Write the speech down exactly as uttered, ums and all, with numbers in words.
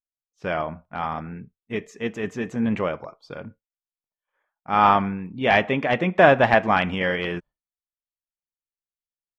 So um, it's it's it's it's an enjoyable episode. Um, yeah, I think I think the the headline here is